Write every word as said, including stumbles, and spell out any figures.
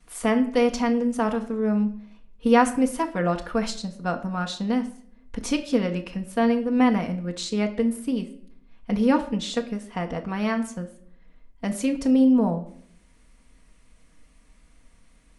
sent the attendants out of the room, he asked me several odd questions about the Marchioness, particularly concerning the manner in which she had been seized, and he often shook his head at my answers, and seemed to mean more.